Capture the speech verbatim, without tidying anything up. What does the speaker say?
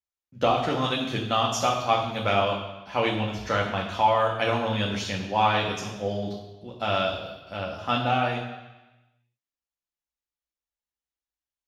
Doctor London could not stop talking about how he wanted to drive my car. I don't really understand why. It's an old l uh, uh, Hyundai.